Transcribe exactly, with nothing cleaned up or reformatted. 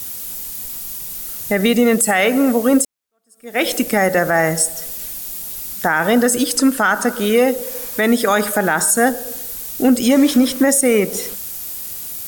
Er wird ihnen zeigen, worin sich Gottes Gerechtigkeit erweist. Darin, dass ich zum Vater gehe, wenn ich euch verlasse und ihr mich nicht mehr seht.